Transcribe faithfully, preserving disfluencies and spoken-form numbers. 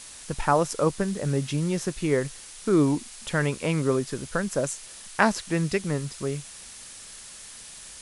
The palace opened, and the genius appeared, who, turning angrily to the princess, asked indignantly,